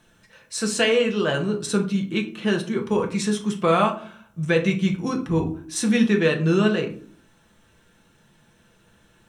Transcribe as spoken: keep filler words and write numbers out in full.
så sagde et eller andet, som de ikke havde styr på, og de så skulle spørge, hvad det gik ud på, så ville det være et nederlag.